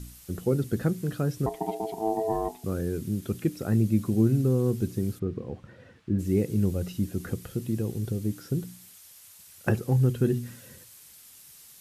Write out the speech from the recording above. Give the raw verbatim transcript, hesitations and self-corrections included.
Im Freundesbekanntenkreis natürlich nicht angehört, weil dort gibt es einige Gründer beziehungsweise auch sehr innovative Köpfe, die da unterwegs sind. Als auch natürlich